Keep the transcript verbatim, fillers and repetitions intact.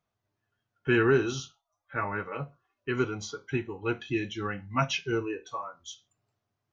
There is, however, evidence that people lived here during much earlier times.